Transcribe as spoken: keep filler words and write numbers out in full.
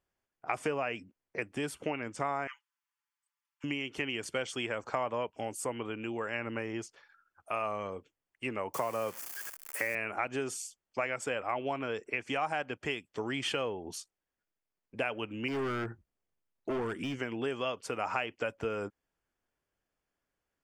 I feel like at this point in time, me and Kenny especially have caught up on some of the newer animes, uh, you know, caught up. And I just, like I said, I want to, if y'all had to pick three shows that would mirror or even live up to the hype that the